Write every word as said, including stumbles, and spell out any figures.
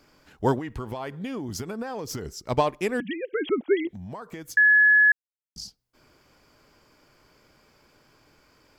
where we provide news and analysis about energy efficiency, markets,